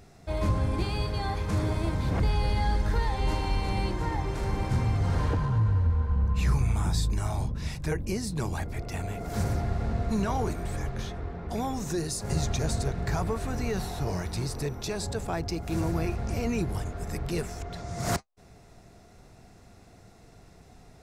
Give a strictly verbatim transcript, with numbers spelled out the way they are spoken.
You must know, there is no epidemic, no infection. All this is just a cover for the authorities to justify taking away anyone with a gift.